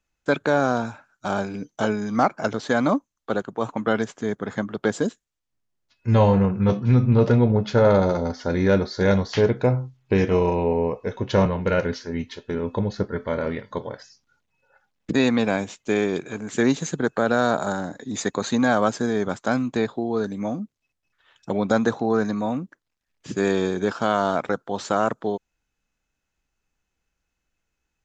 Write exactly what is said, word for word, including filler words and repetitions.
cerca al, al mar, al océano, para que puedas comprar, este, por ejemplo, peces? No, no, no, no, no tengo mucha salida al océano cerca, pero he escuchado nombrar el ceviche, pero ¿cómo se prepara bien? ¿Cómo es? Sí, mira, este, el ceviche se prepara ah, y se cocina a base de bastante jugo de limón, abundante jugo de limón. Se deja reposar por